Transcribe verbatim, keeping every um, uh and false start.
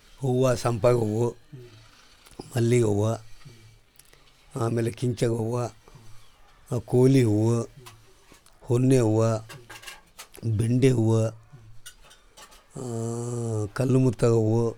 ಹೂವು ಸಂಪಿಗೆ ಹೂವು, ಮಲ್ಲಿಗೆ ಹೂವು, ಆಮೇಲೆ ಕಿಂಚಗ ಹೂವು, ಕೋಲಿ ಹೂವು, ಹೊನ್ನೆ ಹೂವು, ಬೆಂಡೆ ಹೂವು, ಕಲ್ಲು ಮುತ್ತಗ ಹೂವು,